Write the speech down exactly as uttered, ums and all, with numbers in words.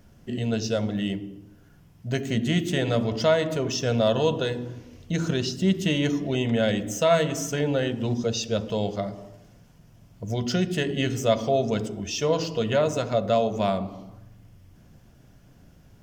і на землі. Дык ідзіце і навучайце ўсе народы, і хрысціце іх у імя Ійца і Сына і Духа Святога. Вучыце іх захоўваць усё, што я загадаў вам.